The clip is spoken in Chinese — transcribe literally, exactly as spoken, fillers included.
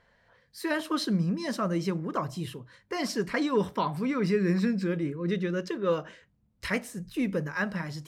虽然说是明面上的一些舞蹈技术，但是他又仿佛又有一些人生哲理，我就觉得这个台词剧本的安排还是